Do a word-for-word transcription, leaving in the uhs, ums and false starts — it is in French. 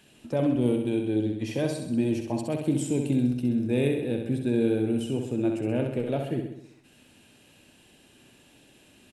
en termes de, de, de richesse, mais je ne pense pas qu'il qu'il, qu'il ait plus de ressources naturelles que l'Afrique.